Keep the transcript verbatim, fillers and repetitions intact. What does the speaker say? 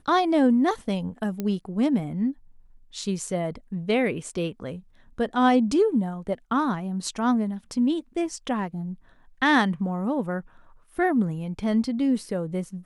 "I know nothing of weak women," she said very stately, "but I do know that I am strong enough to meet this dragon, and, moreover, firmly intend to do so this